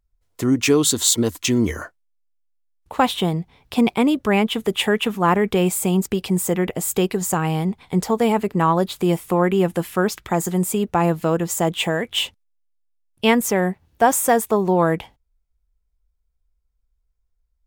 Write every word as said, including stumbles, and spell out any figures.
Through Joseph Smith, Junior Question: Can any branch of the Church of Latter-day Saints be considered a stake of Zion until they have acknowledged the authority of the First Presidency by a vote of said church? Answer: Thus says the Lord.